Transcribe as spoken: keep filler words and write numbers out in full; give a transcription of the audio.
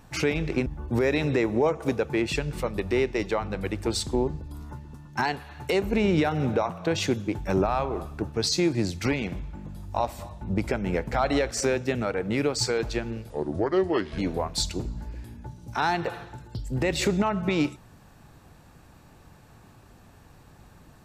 trained in wherein they work with the patient from the day they join the medical school. And every young doctor should be allowed to pursue his dream of becoming a cardiac surgeon or a neurosurgeon or whatever he wants to. And there should not be